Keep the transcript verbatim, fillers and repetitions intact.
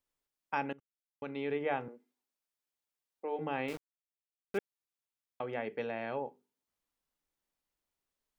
อ่านหนังสือวันนี้หรือยังรู้ไหมเรื่องข่าวใหญ่ไปแล้ว